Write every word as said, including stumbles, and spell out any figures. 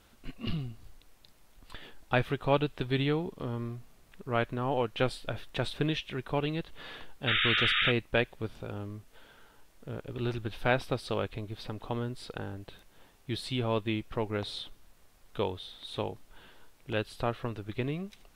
I've recorded the video um, right now, or just I've just finished recording it, and we'll just play it back with um, uh, a little bit faster so I can give some comments and you see how the progress goes. So let's start from the beginning.